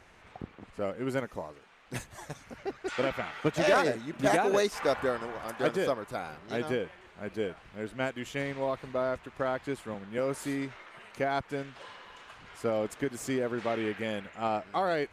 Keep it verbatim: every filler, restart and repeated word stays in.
So it was in a closet. But I found it. But you hey, got it. You pack you away it. stuff during the, during the summertime. You I know? did. I did. There's Matt Duchesne walking by after practice, Roman Yossi, captain. So it's good to see everybody again. Uh, all right.